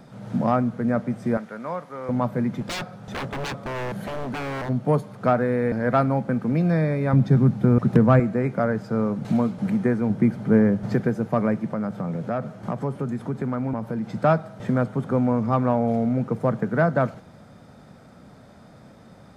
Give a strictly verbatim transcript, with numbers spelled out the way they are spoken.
ani pe Neapiții antrenor, m-a felicitat și automat, fiind un post care era nou pentru mine, i-am cerut câteva idei care să mă ghideze un pic spre ce trebuie să fac la echipa națională. Dar a fost o discuție, mai mult m-a felicitat și mi-a spus că mă am la o muncă foarte grea, dar